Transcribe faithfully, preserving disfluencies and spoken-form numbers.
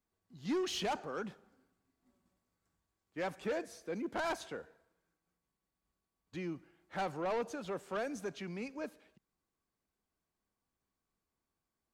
You shepherd. Do you have kids? Then you pastor. Do you have relatives or friends that you meet with?